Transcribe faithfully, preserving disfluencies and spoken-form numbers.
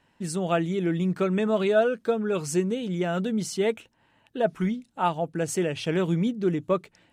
Ils ont rallié le Lincoln Memorial comme leurs aînés il y a un demi-siècle. La pluie a remplacé la chaleur humide de l'époque